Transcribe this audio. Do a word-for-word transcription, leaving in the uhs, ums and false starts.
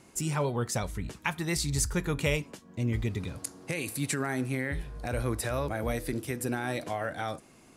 See how it works out for you. After this, you just click OK and you're good to go. Hey, Future Ryan here at a hotel. My wife and kids and I are out